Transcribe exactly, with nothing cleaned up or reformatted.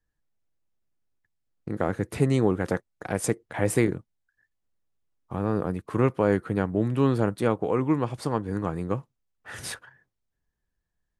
그러니까 그 태닝 올 살짝 갈색 갈색. 아, 난 아니 그럴 바에 그냥 몸 좋은 사람 찍어갖고 얼굴만 합성하면 되는 거 아닌가?